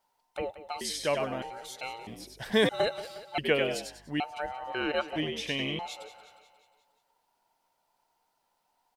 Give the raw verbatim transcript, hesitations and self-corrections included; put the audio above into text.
stubborn because we we changed